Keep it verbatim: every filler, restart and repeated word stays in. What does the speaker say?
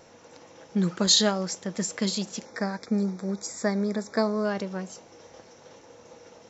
Ну пожалуйста да скажите как нибудь сами разговаривать